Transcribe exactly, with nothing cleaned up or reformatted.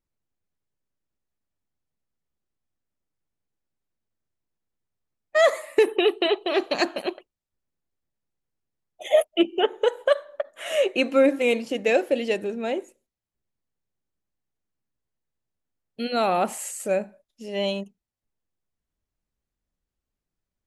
E por fim ele te deu Feliz Dia das Mães? Nossa, gente.